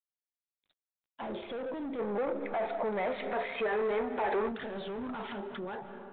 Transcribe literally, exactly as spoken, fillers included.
El seu contingut es coneix parcialment per un resum efectuat